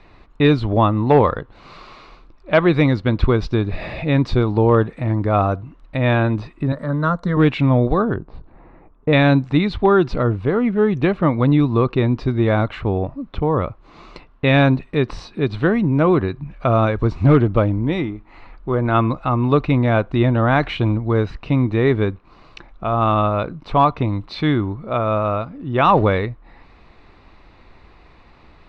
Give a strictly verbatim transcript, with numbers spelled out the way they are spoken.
is one Lord. Everything has been twisted into Lord and God, and and not the original words. And these words are very, very different when you look into the actual Torah. And it's it's very noted. Uh, it was noted by me when I'm I'm looking at the interaction with King David uh, talking to uh, Yahweh.